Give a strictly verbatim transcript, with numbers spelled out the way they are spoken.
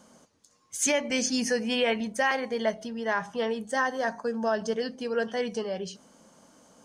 Si è deciso di realizzare delle attività finalizzate a coinvolgere tutti i volontari generici.